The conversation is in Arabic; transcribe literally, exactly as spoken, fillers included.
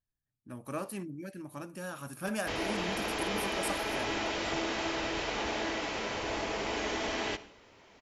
لو قرأتي مجموعة المقالات دي هتفهمي قد ايه ان انت بتتكلمي في ده صح فعلا.